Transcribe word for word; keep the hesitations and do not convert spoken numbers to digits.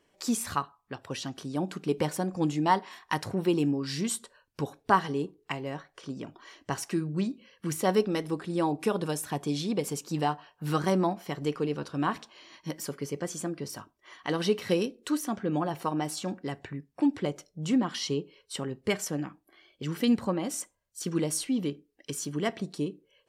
Qui sera leur prochain client? Toutes les personnes qui ont du mal à trouver les mots justes pour parler à leurs clients. Parce que oui, vous savez que mettre vos clients au cœur de votre stratégie, ben c'est ce qui va vraiment faire décoller votre marque, sauf que c'est pas si simple que ça. Alors j'ai créé tout simplement la formation la plus complète du marché sur le persona. Et je vous fais une promesse, si vous la suivez et si vous l'appliquez,